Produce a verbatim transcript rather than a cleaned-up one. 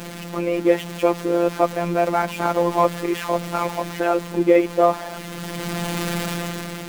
A négyest csak hat ember vásárolhat és használhat fel, ugye itt a